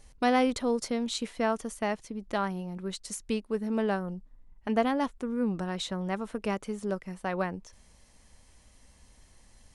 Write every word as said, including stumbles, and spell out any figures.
My lady told him she felt herself to be dying and wished to speak with him alone, and then I left the room, but I shall never forget his look as I went.